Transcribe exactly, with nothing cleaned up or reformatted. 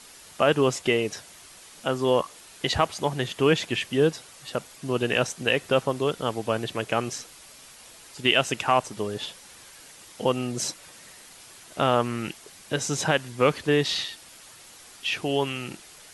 Baldur's Gate. Also, ich hab's noch nicht durchgespielt. Ich habe nur den ersten Eck davon durch. Ah, wobei nicht mal ganz. So die erste Karte durch. Und ähm, es ist halt wirklich schon